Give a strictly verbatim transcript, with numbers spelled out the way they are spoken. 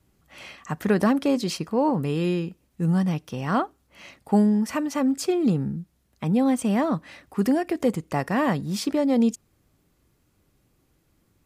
앞으로도 함께해 주시고 매일 응원할게요. 공삼삼칠 님, 안녕하세요. 고등학교 때 듣다가 이십여 년이